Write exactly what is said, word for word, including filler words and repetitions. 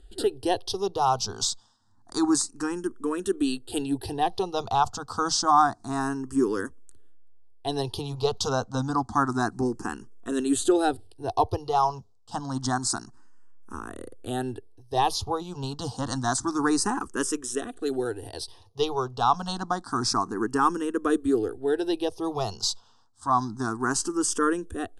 to get to the Dodgers, it was going to going to be, can you connect on them after Kershaw and Buehler? And then can you get to that the middle part of that bullpen? And then you still have the up and down Kenley Jensen. Uh, and that's where you need to hit, and that's where the Rays have. That's exactly where it is. They were dominated by Kershaw. They were dominated by Buehler. Where do they get their wins? From the rest of the starting pet,